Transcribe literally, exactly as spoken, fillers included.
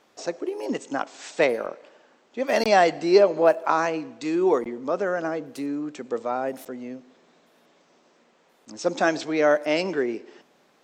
It's like, what do you mean it's not fair? Do you have any idea what I do or your mother and I do to provide for you? And sometimes we are angry